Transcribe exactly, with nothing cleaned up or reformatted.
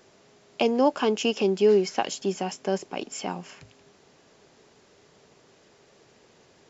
and no country can deal with such disasters by itself